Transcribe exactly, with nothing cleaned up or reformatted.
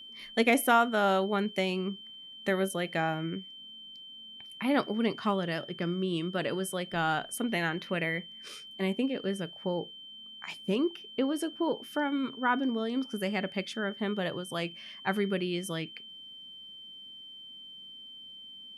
Like I saw the one thing, there was like, um, I don't, wouldn't call it a, like a meme, but it was like a, something on Twitter. And I think it was a quote. I think it was a quote from Robin Williams because they had a picture of him, but it was like, everybody is like